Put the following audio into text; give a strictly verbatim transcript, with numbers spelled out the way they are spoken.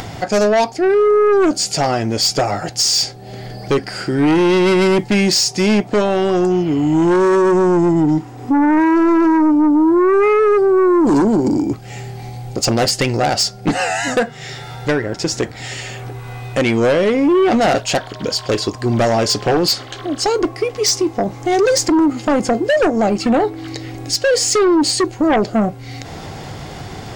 After the walkthrough, it's time to start. The creepy steeple. Ooh. Ooh. That's some nice stained glass. Very artistic. Anyway, I'm gonna check this place with Goombella, I suppose. Inside the creepy steeple, at least the moon provides a little light, you know? This place seems super old, huh?